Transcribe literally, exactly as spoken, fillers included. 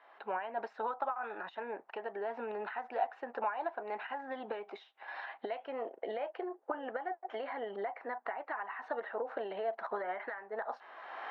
معينة، بس هو طبعا عشان كده لازم ننحاز لاكسنت معينة فبننحاز للبريتش، لكن لكن كل بلد ليها اللكنة بتاعتها على حسب الحروف اللي هي بتاخدها. يعني احنا عندنا اصلا